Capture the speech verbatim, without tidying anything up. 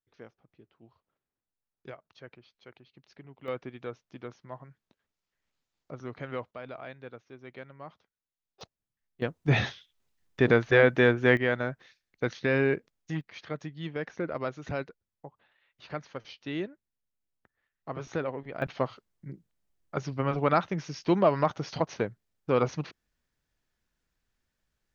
Wegwerfpapiertuch. Ja, check ich, check ich. Gibt es genug Leute, die das, die das machen? Also kennen wir auch beide einen, der das sehr, sehr gerne macht. Ja. Der das sehr, der sehr gerne das schnell die Strategie wechselt, aber es ist halt auch, ich kann es verstehen, aber es ist halt auch irgendwie einfach, also wenn man darüber nachdenkt, ist es dumm, aber macht es trotzdem. So, das mit